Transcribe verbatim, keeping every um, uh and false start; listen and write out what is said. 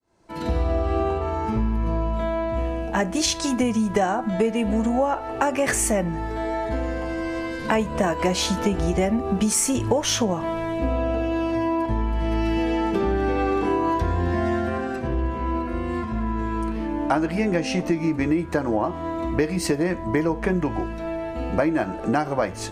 Adiskideri da bere burua agertzen. Aita Gaxitegiren bizi osoa. Adrien Gaxitegi beneitanoa berriz ere beloken dugu. Baina narbaitz